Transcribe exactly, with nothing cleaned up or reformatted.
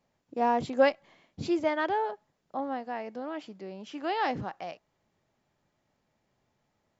ya she going she's another oh-my-god I don't know what she doing she going out with her ex